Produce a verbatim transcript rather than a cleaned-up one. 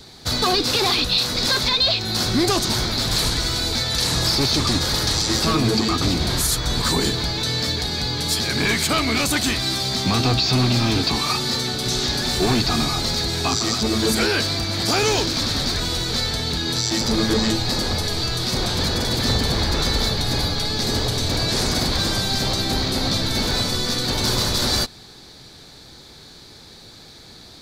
追いつけない。そちらに。二度と接触ターゲット確認。そこへ。てめえか紫。また貴様に会えるとは。老いたな悪。せえ答えろ。